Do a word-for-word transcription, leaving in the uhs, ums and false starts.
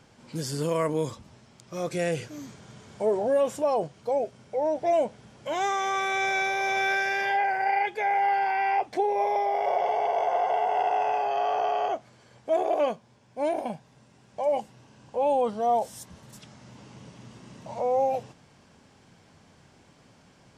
This is horrible. Okay. Oh, real slow. Go. Oh, go. Oh, go. Pull. Oh, oh, oh, oh, it's out. Oh.